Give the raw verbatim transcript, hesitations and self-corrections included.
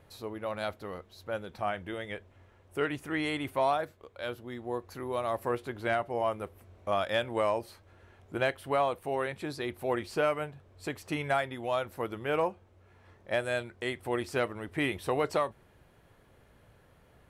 so we don't have to spend the time doing it. thirty-three eighty-five as we work through on our first example on the uh, end wells. The next well at four inches, eight forty-seven, sixteen ninety-one for the middle, and then eight forty-seven repeating. So what's our